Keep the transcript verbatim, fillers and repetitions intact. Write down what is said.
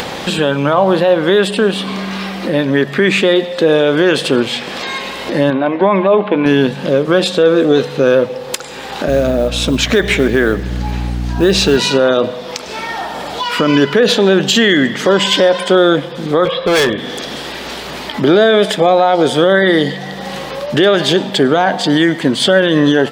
And we always have visitors, and we appreciate uh, visitors. And I'm going to open the uh, rest of it with uh, uh, some scripture here. This is uh, from the Epistle of Jude, first chapter, verse three. Beloved, while I was very diligent to write to you concerning your